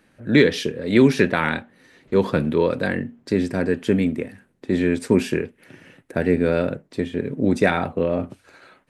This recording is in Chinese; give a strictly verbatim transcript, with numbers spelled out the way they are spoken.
劣势，优势当然有很多，但是这是它的致命点，这是促使它这个就是物价和